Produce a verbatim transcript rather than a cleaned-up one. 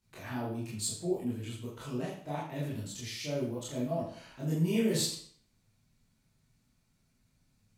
how we can support individuals, but collect that evidence to show what's going on. And the nearest